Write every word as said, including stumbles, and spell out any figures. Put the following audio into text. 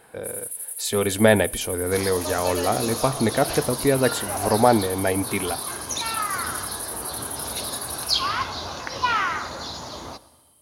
σε ορισμένα επεισόδια, δεν λέω για όλα, αλλά υπάρχουν κάποια τα οποία εντάξει βρωμάνε ναintila.